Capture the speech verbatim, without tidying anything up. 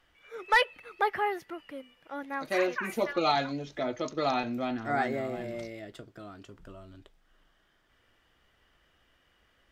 My my car is broken. Oh, now. Okay, let's do Tropical Island. Let's go. Tropical Island right now. Alright, yeah, yeah, yeah, yeah, yeah. Tropical Island, Tropical Island.